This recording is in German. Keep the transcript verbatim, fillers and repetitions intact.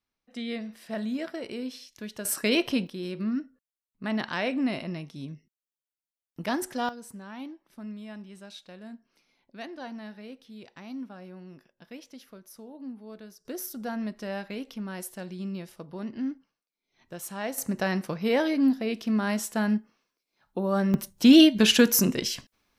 die verliere ich durch das Reiki-Geben meine eigene Energie. Ein ganz klares Nein von mir an dieser Stelle. Wenn deine Reiki-Einweihung richtig vollzogen wurde, bist du dann mit der Reiki-Meisterlinie verbunden. Das heißt, mit deinen vorherigen Reiki-Meistern, und die beschützen dich.